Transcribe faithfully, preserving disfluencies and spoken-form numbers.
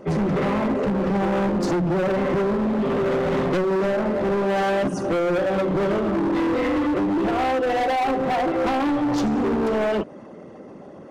Together, the love will last forever. And now that I have found you,